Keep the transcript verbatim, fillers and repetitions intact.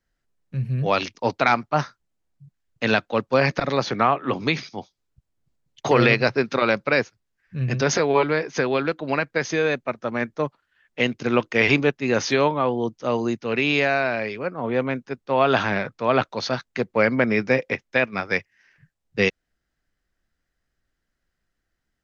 Ujú. o, al- o trampa en la cual pueden estar relacionados los mismos Claro. colegas dentro de la empresa. Ujú. Entonces se vuelve, se vuelve como una especie de departamento entre lo que es investigación, au- auditoría y bueno, obviamente todas las, eh, todas las cosas que pueden venir de externas, de